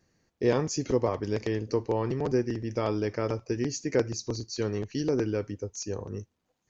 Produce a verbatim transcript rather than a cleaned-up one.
È anzi probabile che il toponimo derivi dalle caratteristica disposizione in fila delle abitazioni.